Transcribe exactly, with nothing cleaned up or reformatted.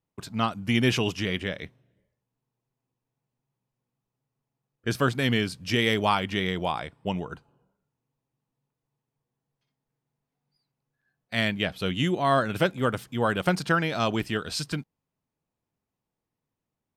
not the initials J J. His first name is J A Y J A Y, one word. And yeah, so you are a defense, you are, def, you are a defense attorney uh, with your assistant